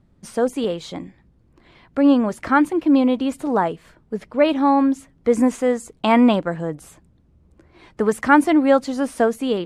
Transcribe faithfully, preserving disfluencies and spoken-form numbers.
Association, bringing Wisconsin communities to life with great homes, businesses, and neighborhoods. The Wisconsin Realtors Association